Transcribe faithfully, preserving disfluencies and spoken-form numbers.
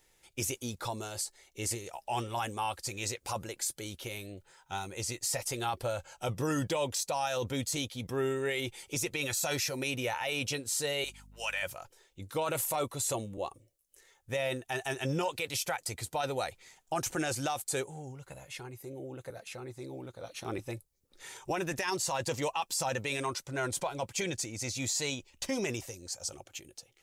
Is it e-commerce? Is it online marketing? Is it public speaking? Um, is it setting up a, a BrewDog style boutique brewery? Is it being a social media agency? Whatever. You've got to focus on one. Then, and, and, and not get distracted. Because by the way, entrepreneurs love to, oh, look at that shiny thing. Oh, look at that shiny thing. Oh, look at that shiny thing. One of the downsides of your upside of being an entrepreneur and spotting opportunities is you see too many things as an opportunity.